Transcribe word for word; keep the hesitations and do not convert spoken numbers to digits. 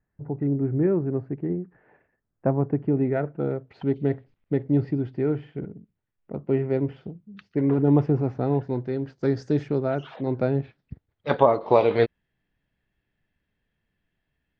um pouquinho dos meus e não sei o quê. Estava-te aqui a ligar para perceber como é que, como é que tinham sido os teus, eh, para depois vermos se se temos a mesma sensação, se não temos, se tens, se tens saudades, se não tens. É pá, claramente